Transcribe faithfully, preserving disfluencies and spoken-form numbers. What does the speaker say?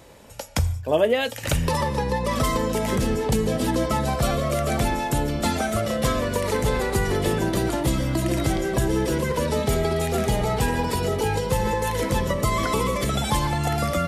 Clavellot!